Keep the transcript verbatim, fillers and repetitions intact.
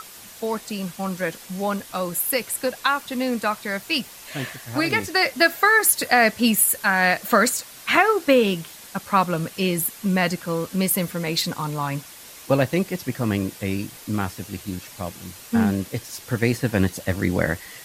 fourteen hundred, one oh six. Good afternoon, Doctor Afif. Thank you for having me. We'll get to the, the first uh, piece uh, first. How big a problem is medical misinformation online? Well, I think it's becoming a massively huge problem, mm. and it's pervasive and it's everywhere.